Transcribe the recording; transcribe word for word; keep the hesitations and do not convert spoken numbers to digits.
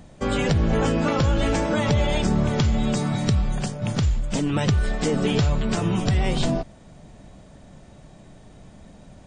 And my